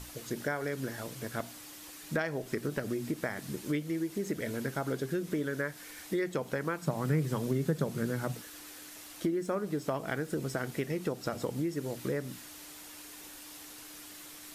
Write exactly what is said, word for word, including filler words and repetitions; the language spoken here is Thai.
หกสิบเก้าเล่มแล้วนะครับได้หกสิบตั้งแต่วีคที่แปดวีคนี้วีคที่สิบเอ็ดแล้วนะครับเราจะครึ่งปีแล้วนะนี่จะจบไตรมาสสองในอีกสองวีคก็จบแล้วนะครับคีย์ที่ สองจุดสอง อ่านหนังสือภาษาอังกฤษให้จบสะสมยี่สิบหกเล่ม